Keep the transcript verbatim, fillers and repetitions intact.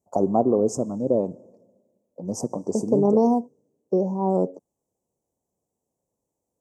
calmarlo de esa manera en, en ese acontecimiento. Es que no me has dejado